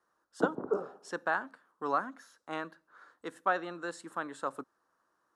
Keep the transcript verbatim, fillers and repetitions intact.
So, sit back, relax, and if by the end of this you find yourself a